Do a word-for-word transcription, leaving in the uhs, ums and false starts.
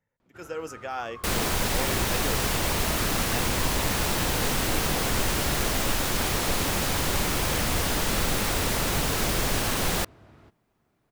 Because there was a guy.